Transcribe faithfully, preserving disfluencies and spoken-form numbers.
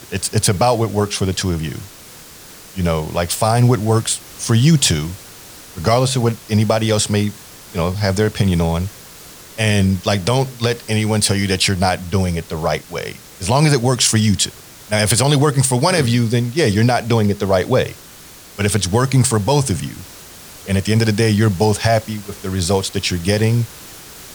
It's it's about what works for the two of you. You know, like find what works for you two, regardless of what anybody else may, you know, have their opinion on. And like, don't let anyone tell you that you're not doing it the right way. As long as it works for you two. Now, if it's only working for one of you, then yeah, you're not doing it the right way. But if it's working for both of you, and at the end of the day, you're both happy with the results that you're getting,